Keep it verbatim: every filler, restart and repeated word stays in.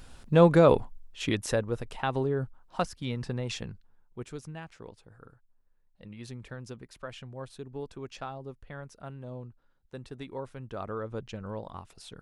"No go," she had said with a cavalier, husky intonation, which was natural to her, and using turns of expression more suitable to a child of parents unknown than to the orphaned daughter of a general officer.